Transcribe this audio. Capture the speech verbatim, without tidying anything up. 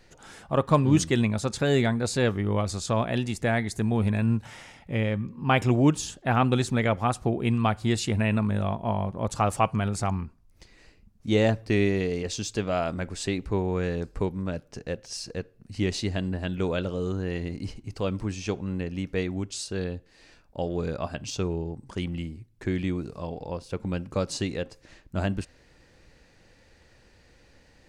Og der kom en udskilning, og så tredje gang, der ser vi jo altså så alle de stærkeste mod hinanden. Øh, Michael Woods er ham, der ligesom lægger pres på, inden Mark Hirschi, han ender med at, at, at træde fra dem alle sammen. Ja, det, jeg synes, det var, man kunne se på, øh, på dem, at, at, at Hirschi, han, han lå allerede øh, i, i drømmepositionen øh, lige bag Woods, øh, og, øh, og han så rimelig kølig ud, og, og så kunne man godt se, at når han